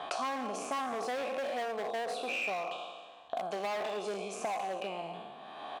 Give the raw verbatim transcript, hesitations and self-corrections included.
Time the sun was over the hill, the horse was shod, and the rider was in his saddle again.